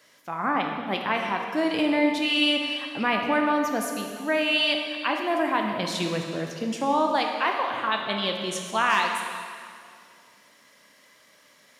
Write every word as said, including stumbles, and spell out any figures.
fine. Like, I have good energy. My hormones must be great. I've never had an issue with birth control. Like, I don't have any of these flags.